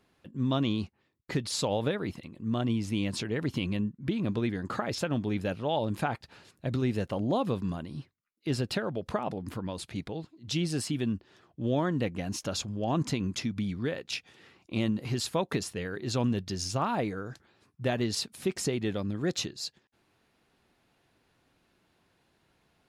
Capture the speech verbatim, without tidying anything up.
money could solve everything. Money is the answer to everything. And being a believer in Christ, I don't believe that at all. In fact, I believe that the love of money is a terrible problem for most people. Jesus even warned against us wanting to be rich. And his focus there is on the desire that is fixated on the riches.